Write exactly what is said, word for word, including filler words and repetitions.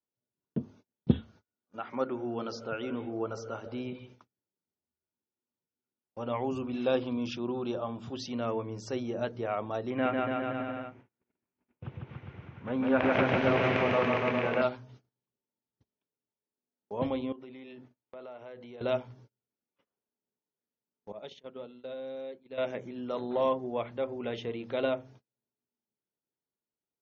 نحمده ونستعينه ونستهديه ونعوذ بالله من شرور أنفسنا ومن سيئات أعمالنا من يهده الله فلا مضل له ومن يضلل فلا هادي له وأشهد أن لا إله إلا الله وحده لا شريك له